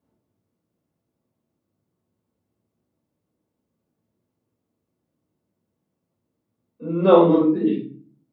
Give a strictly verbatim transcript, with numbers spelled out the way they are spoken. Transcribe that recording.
Não, não tem.